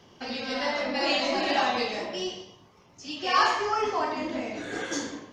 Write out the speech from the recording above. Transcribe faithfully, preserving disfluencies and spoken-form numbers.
क्योंकि क्लास क्यों इम्पोर्टेंट है?